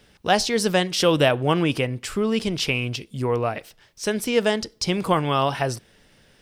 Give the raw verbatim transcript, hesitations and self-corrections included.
Last year's event showed that one weekend truly can change your life. Since the event, Tim Cornwell has